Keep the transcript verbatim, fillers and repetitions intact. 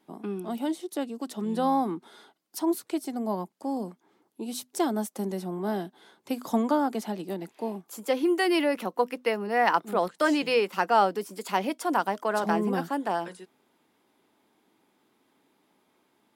음. 어, 현실적이고 점점 음. 성숙해지는 것 같고 이게 쉽지 않았을 텐데 정말 되게 건강하게 잘 이겨냈고 진짜 힘든 일을 겪었기 때문에 앞으로 음, 어떤 그치. 일이 다가와도 진짜 잘 헤쳐나갈 거라고 난 생각한다.